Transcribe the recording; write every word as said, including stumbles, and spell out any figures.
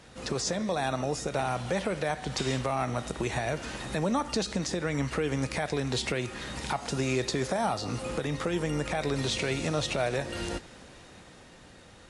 To assemble animals that are better adapted to the environment that we have, and we're not just considering improving the cattle industry up to the year two thousand, but improving the cattle industry in Australia